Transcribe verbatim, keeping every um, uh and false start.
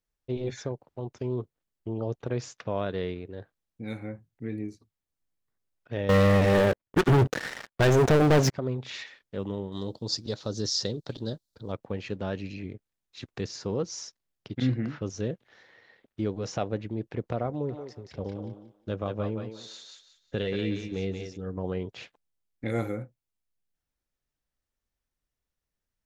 Esse eu conto em, em outra história aí, né? Aham, beleza. É, mas então, basicamente, eu não, não conseguia fazer sempre, né? Pela quantidade de, de pessoas que tinha que Uhum. fazer. E eu gostava de me preparar muito. Então, levava aí uns três meses normalmente. Aham.